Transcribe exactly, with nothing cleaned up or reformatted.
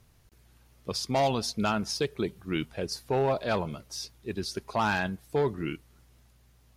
The smallest non-cyclic group has four elements; it is the Klein four group.